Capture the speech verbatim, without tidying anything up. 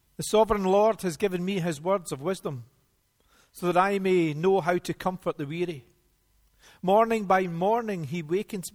The sovereign Lord has given me his words of wisdom, so that I may know how to comfort the weary. Morning by morning he wakens